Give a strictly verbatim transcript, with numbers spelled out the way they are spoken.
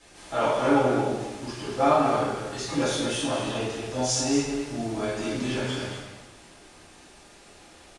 Alors, là où, où je te parle, est-ce que la solution a déjà été pensée ou a été déjà créée?